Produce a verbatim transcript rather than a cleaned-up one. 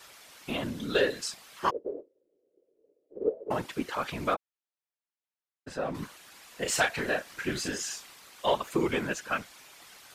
and Liz. I'm going to be talking about um, a sector that produces all the food in this country.